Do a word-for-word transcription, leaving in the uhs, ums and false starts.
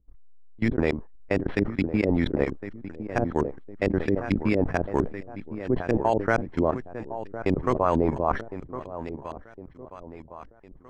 Username, enter SafeVPN username. Password, enter SafeVPN password. Switch send all traffic to on. In the profile name box.